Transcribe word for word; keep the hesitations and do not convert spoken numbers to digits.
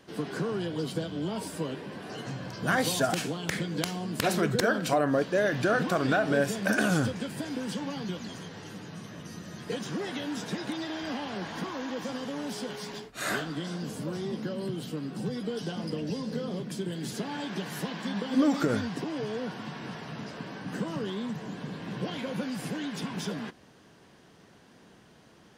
For Curry, it was that left foot. Nice shot. That's what Dirk taught him right there. Dirk taught him that mess. Defenders around him. It's Wiggins taking it in hard. Curry with another assist. In game three, it goes from Kleber down to Luka. Hooks it inside. Deflected by Luka. Curry, wide open three, Thompson.